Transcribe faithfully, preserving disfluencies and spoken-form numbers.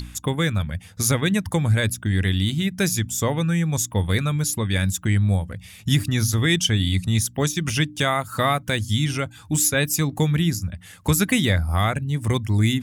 московинами, за винятком грецької релігії та зіпсованої московинами слов'янської мови. Їхні звичаї, їхній спосіб життя, хата, їжа – усе цілком різне. Козаки є гарні, вродливі,